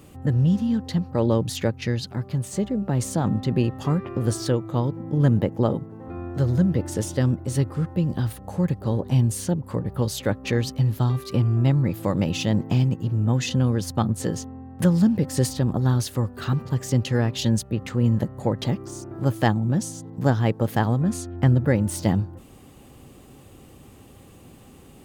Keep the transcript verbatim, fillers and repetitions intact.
The mediotemporal lobe structures are considered by some to be part of the so-called limbic lobe. The limbic system is a grouping of cortical and subcortical structures involved in memory formation and emotional responses. The limbic system allows for complex interactions between the cortex, the thalamus, the hypothalamus, and the brainstem.